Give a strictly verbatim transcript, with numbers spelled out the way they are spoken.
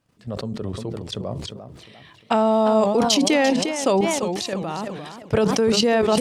na tom trhu jsou potřeba? třeba? Uh, určitě, určitě jsou, jsou třeba, protože vlastně